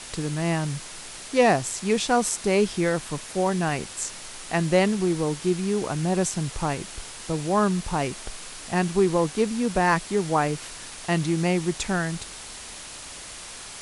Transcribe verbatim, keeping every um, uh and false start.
To the man, "Yes, you shall stay here for four nights, and then we will give you a medicine pipe, the worm pipe, and we will give you back your wife, and you may return to